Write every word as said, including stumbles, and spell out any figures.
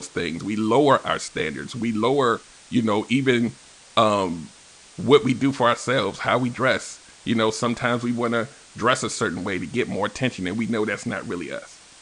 things. We lower our standards. We lower, you know, even um, what we do for ourselves, how we dress. You know, sometimes we want to dress a certain way to get more attention, and we know that's not really us.